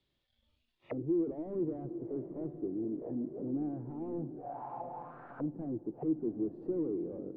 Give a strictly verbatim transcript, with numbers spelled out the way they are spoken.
And he would always ask the first question, and, and no matter how sometimes the papers were silly or